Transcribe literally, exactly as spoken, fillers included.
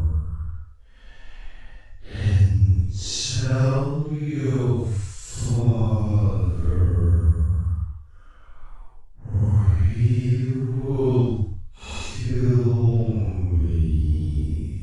tell your father, or he will kill me.